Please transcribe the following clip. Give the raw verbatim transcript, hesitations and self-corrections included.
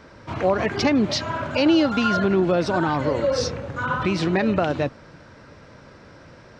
or attempt any of these maneuvers on our roads. Please remember that